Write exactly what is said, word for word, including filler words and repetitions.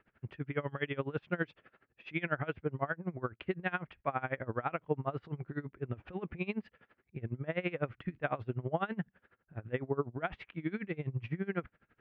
To V O M Radio listeners, she and her husband Martin were kidnapped by a radical Muslim group in the Philippines in May of two thousand one. Uh, they were rescued in June of